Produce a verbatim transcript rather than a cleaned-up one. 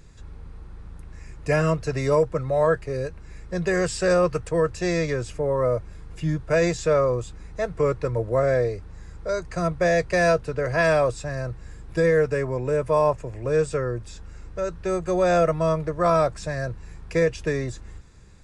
down to the open market and there sell the tortillas for a few pesos and put them away. Uh, come back out to their house and there they will live off of lizards. Uh, they'll go out among the rocks and catch these